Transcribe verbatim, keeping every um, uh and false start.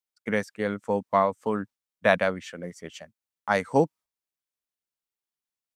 Grayscale for powerful data visualization. I hope